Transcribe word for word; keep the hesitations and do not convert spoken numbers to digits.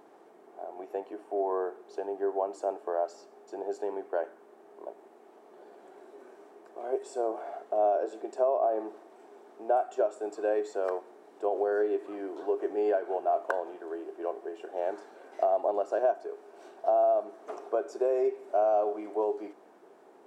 Um, we thank you for sending your one Son for us. It's in his name we pray. Amen. All right, so uh, as you can tell, I am not Justin today, so don't worry if you look at me. I will not call on you to read if you don't raise your hand, um, unless I have to. Um, but today uh, we will be